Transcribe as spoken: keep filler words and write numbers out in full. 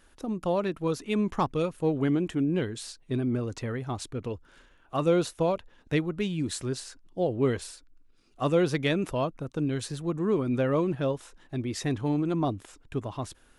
Some thought it was improper for women to nurse in a military hospital. Others thought they would be useless, or worse. Others again thought that the nurses would ruin their own health and be sent home in a month to the hospital.